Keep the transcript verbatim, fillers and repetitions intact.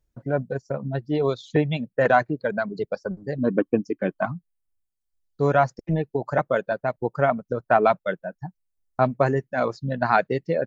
मतलब समझिए वो स्विमिंग तैराकी करना मुझे पसंद है, मैं बचपन से करता हूँ। तो रास्ते में एक पोखरा पड़ता था, पोखरा मतलब तालाब पड़ता था। हम पहले त- उसमें नहाते थे और